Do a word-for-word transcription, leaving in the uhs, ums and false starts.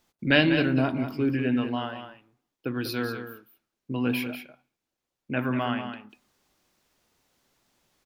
Men that are not included in the line, the reserve, militia. Never mind.